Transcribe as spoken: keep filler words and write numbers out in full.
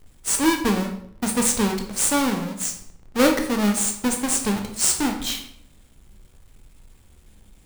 Sleeping is the state of silence. Wakefulness is the state of speech.